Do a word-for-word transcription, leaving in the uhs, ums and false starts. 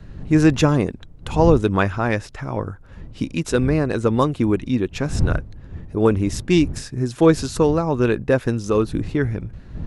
He is a giant, taller than my highest tower. He eats a man as a monkey would eat a chestnut, and when he speaks, his voice is so loud that it deafens those who hear him.